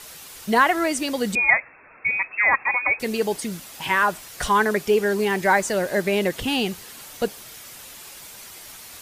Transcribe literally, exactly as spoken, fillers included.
Not everybody's being able to do going to be able to have Connor McDavid or Leon Draisaitl or Evander Kane, but